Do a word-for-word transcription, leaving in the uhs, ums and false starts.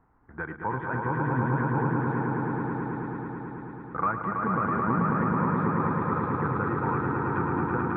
Dari poros angkasa rakit kembali